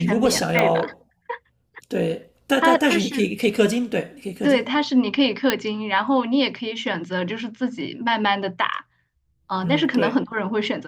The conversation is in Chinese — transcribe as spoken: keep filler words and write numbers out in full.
你如果想要，对，但但但是你可以可以氪金，对，你可以氪对，金。它是你可以氪金，然后你也可以选择就是自己慢慢的打，啊、但是嗯，可能很对，多人会选择